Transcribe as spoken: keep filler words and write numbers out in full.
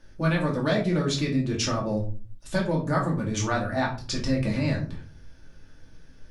Whenever the regulars get into trouble, the federal government is rather apt to take a hand.